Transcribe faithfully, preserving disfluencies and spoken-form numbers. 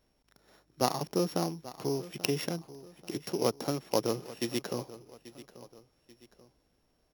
But after some purification, it took a turn for the physical.